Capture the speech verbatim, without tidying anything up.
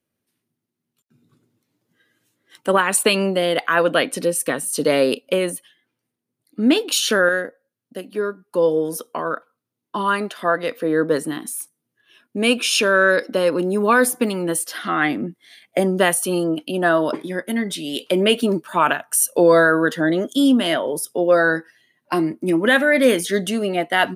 The last thing that I would like to discuss today is make sure that your goals are on target for your business. Make sure that when you are spending this time investing, you know, your energy in making products or returning emails or, um, you know, whatever it is you're doing at that